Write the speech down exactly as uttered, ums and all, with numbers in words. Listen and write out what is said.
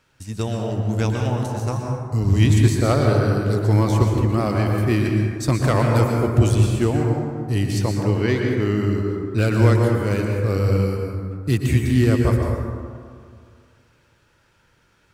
Président au gouvernement, c'est ça? Oui, c'est ça. La Convention climat avait fait cent quarante-neuf propositions et il semblerait que la loi qui va être euh, étudiée à partir